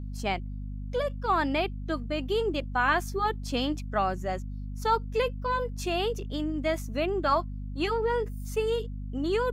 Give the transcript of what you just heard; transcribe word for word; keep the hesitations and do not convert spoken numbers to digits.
option. Click on it to begin the password change process. So click on change. In this window, you will see new